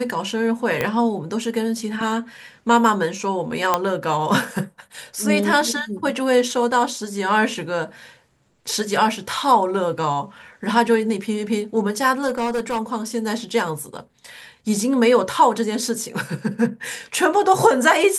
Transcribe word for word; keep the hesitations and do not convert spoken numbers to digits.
搞生日会，然后我们都是跟其他妈妈们说我们要乐高，所以她生日会嗯，就会收到十几二十个、十几二十套乐高，然后就那拼拼拼。我们家乐高的状况现在是这样子的，已经没有套这件事情了，全部都混在一起。